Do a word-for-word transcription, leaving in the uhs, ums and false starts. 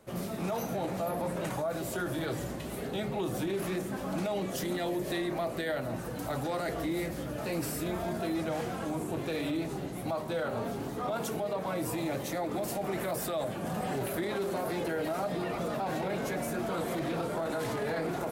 não contava com vários serviços, inclusive não tinha U T I materna. Agora aqui tem cinco U T I materna. Antes, quando a mãezinha tinha alguma complicação, o filho estava internado, a mãe tinha que ser transferida para a H G R